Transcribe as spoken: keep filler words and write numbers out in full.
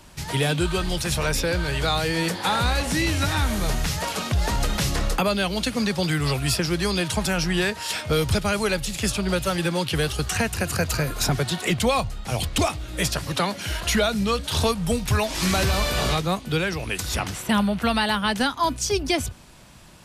Il est à deux doigts de monter sur la scène. Il va arriver. Azizam. Ah ben on est remonté comme des pendules aujourd'hui, c'est jeudi, on est le trente et un juillet. Euh, préparez-vous à la petite question du matin évidemment qui va être très très très très sympathique. Et toi, alors toi Esther Coutin, tu as notre bon plan malin radin de la journée. C'est un bon plan malin radin anti-gaspillage.